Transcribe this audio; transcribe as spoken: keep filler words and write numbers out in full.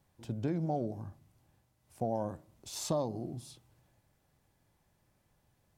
to do more for souls